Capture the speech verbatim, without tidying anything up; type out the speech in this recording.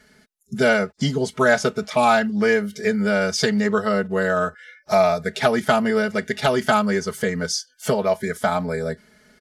the Eagles brass at the time lived in the same neighborhood where uh, the Kelly family lived. Like, the Kelly family is a famous Philadelphia family. Like,